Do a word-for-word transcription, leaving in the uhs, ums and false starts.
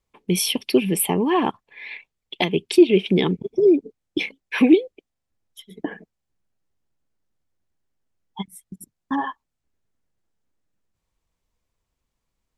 Mais surtout, je veux savoir avec qui je vais finir ma vie. Oui, c'est ça. Ah, c'est ça.